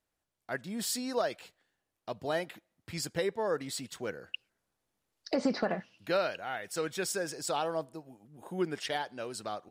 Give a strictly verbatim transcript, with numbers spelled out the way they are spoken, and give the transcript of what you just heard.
Or do you see like a blank piece of paper, or do you see Twitter? I see Twitter. Good. All right. So it just says, so I don't know if the, who in the chat knows about